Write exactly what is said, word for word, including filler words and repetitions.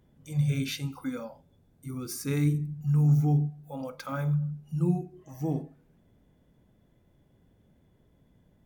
In Haitian Creole, you will say nouveau. One more time, nouveau.